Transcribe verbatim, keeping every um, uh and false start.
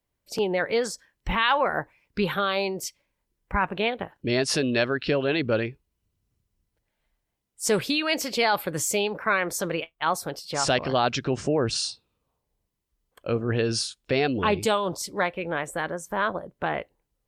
There is power behind propaganda. Manson never killed anybody. So he went to jail for the same crime somebody else went to jail for. Psychological force over his family. I don't recognize that as valid, but